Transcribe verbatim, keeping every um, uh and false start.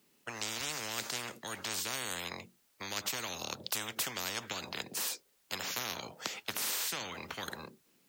or needing, wanting, or desiring much at all due to my abundance, and how it's so important.